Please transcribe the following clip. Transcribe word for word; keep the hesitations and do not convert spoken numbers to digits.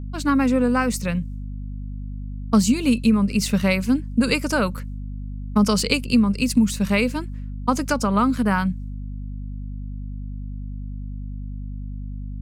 anders naar mij zullen luisteren. Als jullie iemand iets vergeven, doe ik het ook. Want als ik iemand iets moest vergeven, had ik dat al lang gedaan.